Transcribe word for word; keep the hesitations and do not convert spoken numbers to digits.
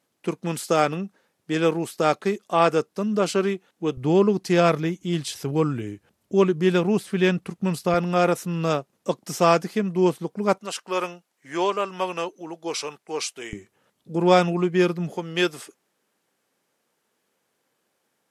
Türkmenistanyň Belarusdaky adatdan daşary we dolugy tiýarly ilçisi boldy. Ol Belarus bilen Türkmenistanyň arasynda ykdysady hem dostlukly gatnaşyklaryň ýol almagyna uly goşan toşdy. Gurban Uly Berdimuhammedow